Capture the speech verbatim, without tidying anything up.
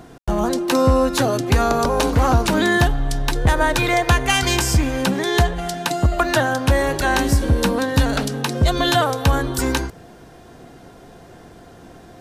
I want to chop your bubble. Never did it back at me, see. Open up, make I see.